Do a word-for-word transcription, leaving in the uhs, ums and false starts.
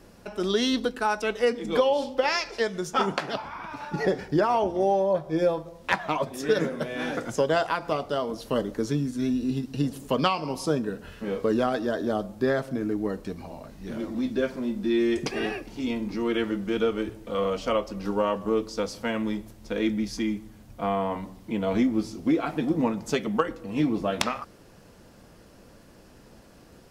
have to leave the concert and go back in the studio. Y'all wore him out. Yeah, man. So that I thought that was funny because he's he, he he's a phenomenal singer. Yeah. But y'all y'all y'all definitely worked him hard. Yeah, we, we definitely did. And he enjoyed every bit of it. Uh, shout out to Gerard Brooks, that's family, to A B C. Um, you know, he was we I think we wanted to take a break and he was like, nah.